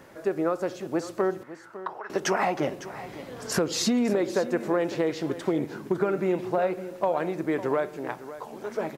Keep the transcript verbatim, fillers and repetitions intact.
You know, so she whispered, go to the dragon. So she makes that differentiation between we're going to be in play. Oh, I need to be a director now. Go to the dragon.